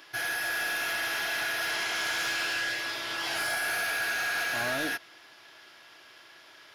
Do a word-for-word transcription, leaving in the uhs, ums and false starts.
Alright.